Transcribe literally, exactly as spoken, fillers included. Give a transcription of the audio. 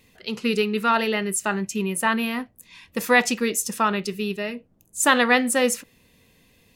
including Nuvali Leonard's Valentina Zanier, the Ferretti Group's Stefano De Vivo, San Lorenzo's